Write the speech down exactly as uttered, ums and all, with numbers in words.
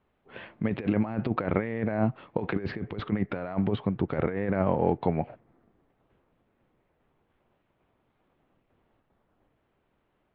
meterle más a tu carrera o crees que puedes conectar ambos con tu carrera o cómo?